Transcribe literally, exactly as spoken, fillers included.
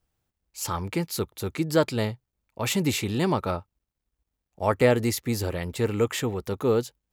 सामकें चकचकीत जातलें अशें दिशिल्लें म्हाका. ओट्यार दिसपी झऱ्यांचेर लक्ष वतकच